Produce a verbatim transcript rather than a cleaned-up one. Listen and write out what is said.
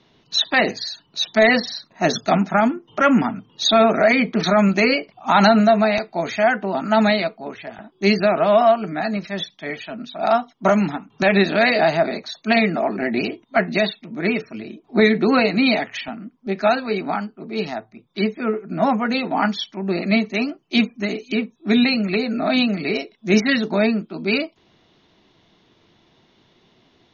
space. Space has come from Brahman. So right from the Anandamaya Kosha to Annamaya Kosha, these are all manifestations of Brahman. That is why I have explained already, but just briefly, we do any action because we want to be happy. If you, nobody wants to do anything, if they, if willingly, knowingly, this is going to be